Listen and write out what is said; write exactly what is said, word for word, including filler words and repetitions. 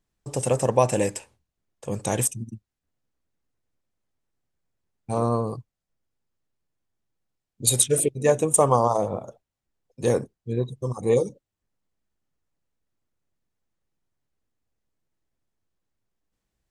ستة تلاتة أربعة تلاتة. طب انت عرفت منين؟ اه. بس انت شايف ان دي هتنفع مع دي دي هتنفع مع الريال؟